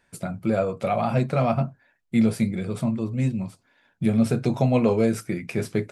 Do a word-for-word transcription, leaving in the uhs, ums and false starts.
está empleado, trabaja y trabaja y los ingresos son los mismos. Yo no sé tú cómo lo ves, qué, qué expectativas